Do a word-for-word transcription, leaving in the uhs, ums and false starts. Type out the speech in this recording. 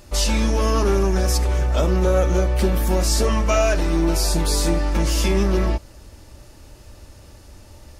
You wanna risk? I'm not looking for somebody with some superhuman